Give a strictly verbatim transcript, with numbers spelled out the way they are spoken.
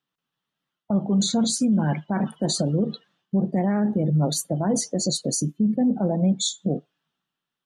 El Consorci Mar Parc de Salut portarà a terme els treballs que s'especifiquen a l'annex u.